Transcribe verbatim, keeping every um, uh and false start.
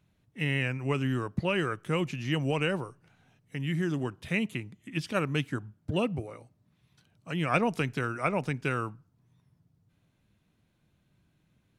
And whether you're a player, a coach, a G M, whatever, and you hear the word tanking, it's got to make your blood boil. Uh, you know, I don't think they're. I don't think they're